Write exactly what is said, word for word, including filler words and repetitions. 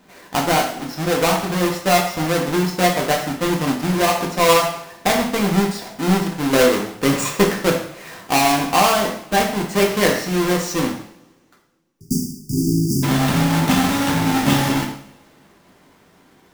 I've got some more rockabilly stuff, some more blues stuff. I've got some things on D-Rock guitar. Everything roots music related, basically. Um, alright, thank you, take care, see you real soon.